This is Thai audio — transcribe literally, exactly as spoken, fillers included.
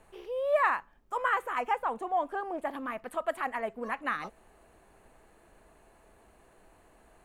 เฮียก็มาสายแค่สองชั่วโมงครึ่งมึงจะทำไมประชดประชันอะไรกูนักหนา